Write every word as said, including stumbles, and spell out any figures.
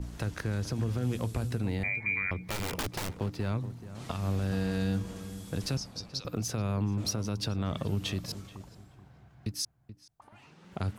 tak som bol veľmi opatrný, odtiaľ potiaľ, ale čas som sa začal naučiť. A